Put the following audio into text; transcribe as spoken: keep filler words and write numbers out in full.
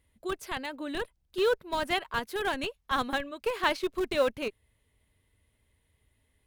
কুকুর ছানাগুলোর কিউট মজার আচরণে আমার মুখে হাসি ফুটে ওঠে।